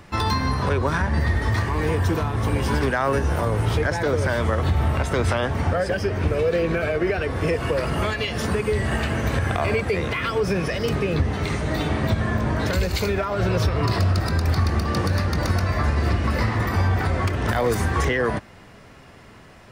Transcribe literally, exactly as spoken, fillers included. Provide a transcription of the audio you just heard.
Wait, what happened? I only hit two dollars twenty cents. Two dollars? Oh, shit, that's still the same, bro. That's still the same. Right, that's it. No, it ain't nothing. We gotta hit for hundreds, nigga. Oh, anything, man. Thousands, anything. Turn this twenty dollars into something. That was terrible.